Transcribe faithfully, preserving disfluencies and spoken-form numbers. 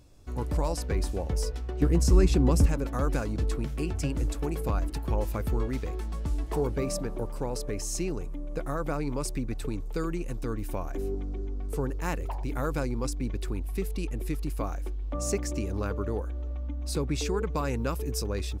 or crawl space walls. Your installation must have an R value between eighteen and twenty-five to qualify for a rebate. For a basement or crawl space ceiling, the R value must be between thirty and thirty-five. For an attic, the R value must be between fifty and fifty-five, sixty in Labrador. So be sure to buy enough insulation